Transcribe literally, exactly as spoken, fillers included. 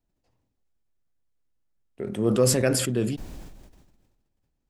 Du, du hast ja ganz viele Videos.